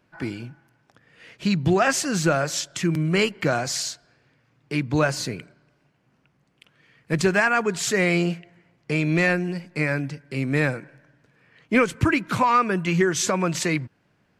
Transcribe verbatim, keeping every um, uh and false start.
happy, he blesses us to make us a blessing. And to that I would say, amen and amen. You know, it's pretty common to hear someone say,